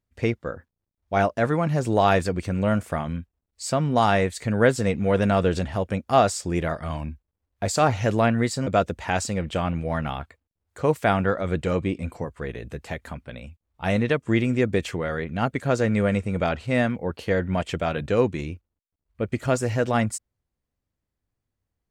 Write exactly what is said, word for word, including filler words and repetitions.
paper. While everyone has lives that we can learn from, some lives can resonate more than others in helping us lead our own. I saw a headline recently about the passing of John Warnock, co-founder of Adobe Incorporated, the tech company. I ended up reading the obituary not because I knew anything about him or cared much about Adobe, but because the headline